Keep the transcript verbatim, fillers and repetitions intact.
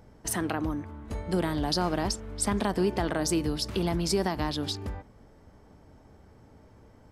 Sant Ramon. Durant les obres s'han reduït els residus i l'emissió de gasos.